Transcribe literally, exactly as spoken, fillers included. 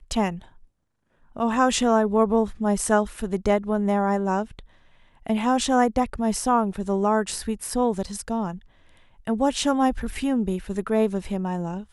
ten. Oh, how shall I warble myself for the dead one there I loved? And how shall I deck my song for the large sweet soul that is gone? And what shall my perfume be for the grave of him I love?